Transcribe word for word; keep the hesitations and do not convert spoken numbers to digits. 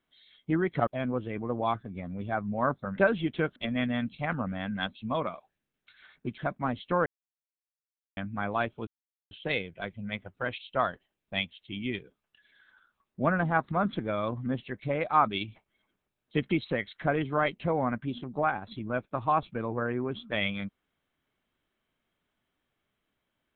He recovered and was able to walk again. We have more from because you took N N N cameraman Matsumoto. We kept my story and my life was saved. I can make a fresh start thanks to you. One and a half months ago, Mister K. Abe, fifty-six, cut his right toe on a piece of glass. He left the hospital where he was staying and